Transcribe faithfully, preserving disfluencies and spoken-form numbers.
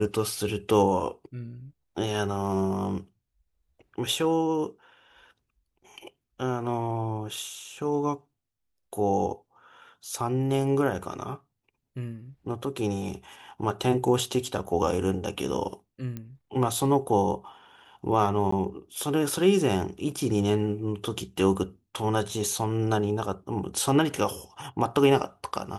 るとすると、うん。えーあのー小、あのー小学校さんねんぐらいかなうん。の時に、まあ、転校してきた子がいるんだけど、うん。まあ、その子は、あの、それ、それ以前、いち、にねんの時って僕、友達そんなにいなかった、うんそんなにっていうか、ほ全くいなかったかな。